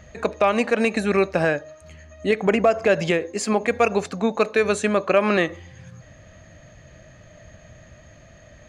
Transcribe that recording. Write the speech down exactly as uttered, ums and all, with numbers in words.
कप्तानी करने की ज़रूरत है, ये एक बड़ी बात कह दी है। इस मौके पर गुफ्तगू करते हुए वसीम अकरम ने